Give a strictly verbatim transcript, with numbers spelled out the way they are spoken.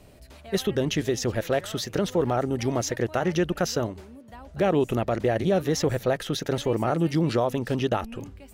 Estudante vê seu reflexo se transformar no de uma secretária de educação. Garoto na barbearia vê seu reflexo se transformar no de um jovem candidato.